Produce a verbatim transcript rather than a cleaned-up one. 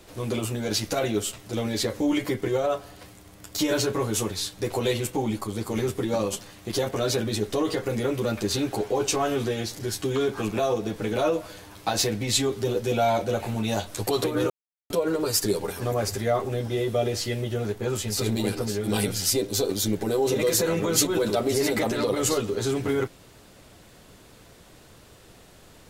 donde los universitarios de la universidad pública y privada quieran ser profesores de colegios públicos, de colegios privados, que quieran poner al servicio todo lo que aprendieron durante cinco, ocho años de, de estudio de posgrado, de pregrado, al servicio de la, de la, de la comunidad. ¿Cuánto dinero vale una maestría, por ejemplo? Una maestría, un M B A vale cien millones de pesos, ciento cincuenta millones, millones de pesos. cien, o sea, si lo ponemos tiene que ser un buen sueldo, tiene que tener un buen sueldo, ese es un primer